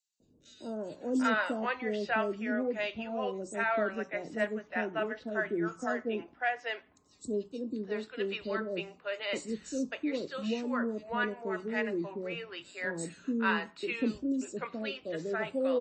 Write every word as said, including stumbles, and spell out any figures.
Uh, on, uh, on yourself here, okay? You hold power, like I said, with that Lover's card, your card being present. There's going to be work being put in, but you're still short one more pentacle really here uh, to complete the cycle.